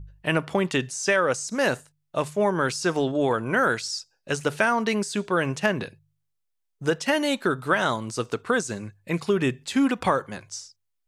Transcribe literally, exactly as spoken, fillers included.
and appointed Sarah Smith, a former Civil War nurse, as the founding superintendent. The ten-acre grounds of the prison included two departments: